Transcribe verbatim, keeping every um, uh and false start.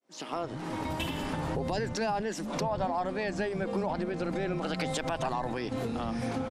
هذا وبعدين تلاقي ناس بتقعد على العربيه زي ما يكون واحد بيضرب بين المغزى كشافات على العربيه. آه.